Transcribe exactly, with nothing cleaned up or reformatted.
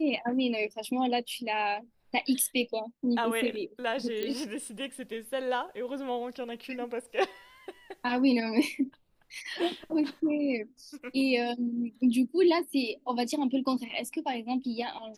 Et- ah oui, non, mais franchement, là, tu l'as, t'as X P, quoi, Ah niveau ouais, série. là Ok. j'ai j'ai décidé que c'était celle-là, et heureusement qu'il y en a qu'une, hein, parce que... Ah oui, non, mais ok. Et euh, du coup, là, c'est, on va dire un peu le contraire. Est-ce que, par exemple, il y a un